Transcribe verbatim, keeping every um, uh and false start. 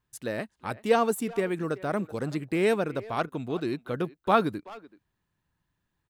ல அத்தியாவசிய தேவைகளோட தரம் குறைஞ்சுகிட்டே வர்றத பார்க்கும்போது கடுப்பாகுது.